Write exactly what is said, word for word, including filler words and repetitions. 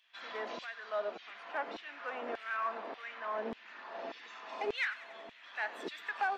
There's quite a lot of construction going around, going on. And yeah, that's just about